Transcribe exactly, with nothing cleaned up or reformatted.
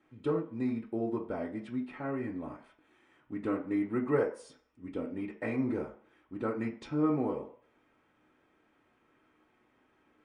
We don't need all the baggage we carry in life. We don't need regrets. We don't need anger. We don't need turmoil.